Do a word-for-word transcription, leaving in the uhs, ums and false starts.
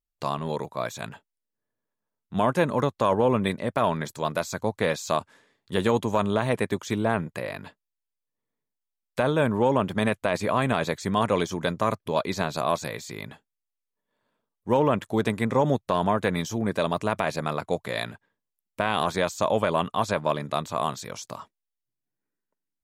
odottaa nuorukaisen. Martin odottaa Rolandin epäonnistuvan tässä kokeessa ja joutuvan lähetetyksi länteen. Tällöin Roland menettäisi ainaiseksi mahdollisuuden tarttua isänsä aseisiin. Roland kuitenkin romuttaa Martinin suunnitelmat läpäisemällä kokeen, pääasiassa ovelan asevalintansa ansiosta.